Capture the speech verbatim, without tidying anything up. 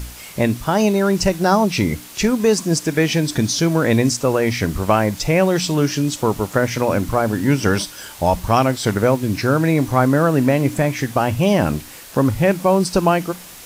And Pioneering Technology. Two business divisions, Consumer and Installation, provide tailored solutions for professional and private users. All products are developed in Germany and primarily manufactured by hand, from headphones to microphones.